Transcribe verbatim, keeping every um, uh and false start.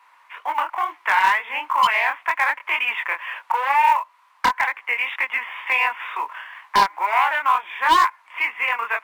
uma contagem com esta característica, com a característica de censo. Agora nós já fizemos a